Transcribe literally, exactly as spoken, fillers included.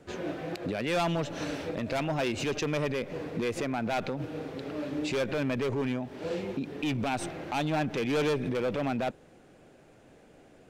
Ya llevamos, entramos a dieciocho meses de, de ese mandato, ¿cierto?, en el mes de junio, y, y más años anteriores del otro mandato.